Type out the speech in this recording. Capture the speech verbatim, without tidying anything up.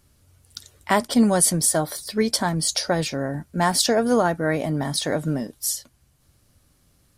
Atkin was himself three times Treasurer, Master of the Library and Master of Moots.